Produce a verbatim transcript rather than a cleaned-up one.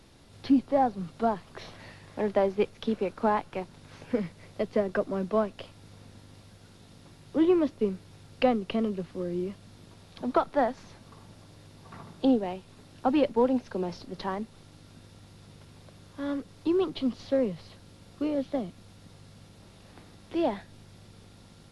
Two thousand bucks. One of those zips keep you quiet gifts. That's how I got my bike. Well, you must be going to Canada for a year. I've got this. Anyway, I'll be at boarding school most of the time. Um, you mentioned Sirius. Where is that? There.